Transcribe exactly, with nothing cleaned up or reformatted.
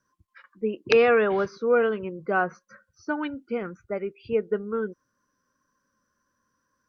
The area was swirling in dust, so intense that it hid the moon.